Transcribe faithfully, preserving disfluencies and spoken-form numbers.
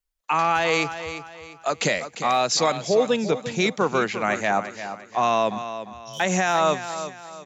I, okay, uh, so I'm holding the paper version I have. Um, I have